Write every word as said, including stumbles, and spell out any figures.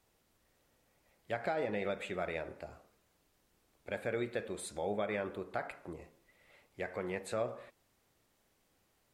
Jaká je nejlepší varianta? Preferujte tu svou variantu taktně, jako něco,